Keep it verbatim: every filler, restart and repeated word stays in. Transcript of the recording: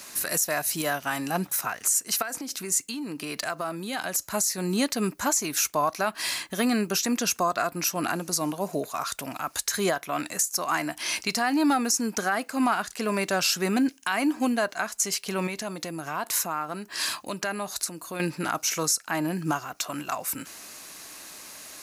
S W R vier Rheinland-Pfalz. Ich weiß nicht, wie es Ihnen geht, aber mir als passioniertem Passivsportler ringen bestimmte Sportarten schon eine besondere Hochachtung ab. Triathlon ist so eine. Die Teilnehmer müssen drei Komma acht Kilometer schwimmen, hundertachtzig Kilometer mit dem Rad fahren und dann noch zum krönenden Abschluss einen Marathon laufen.